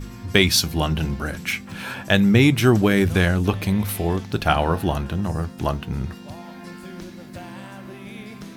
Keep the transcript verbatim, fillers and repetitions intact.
base of London Bridge and made your way there looking for the Tower of London or London